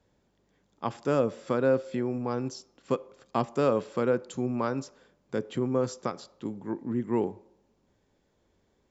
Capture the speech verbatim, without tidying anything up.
after a further few months after a further two months the tumour starts to regrow